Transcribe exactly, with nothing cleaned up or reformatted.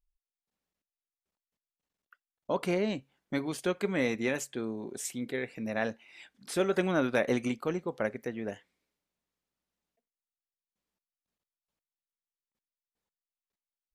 Ok, me gustó que me dieras tu skincare general. Solo tengo una duda, ¿el glicólico para qué te ayuda?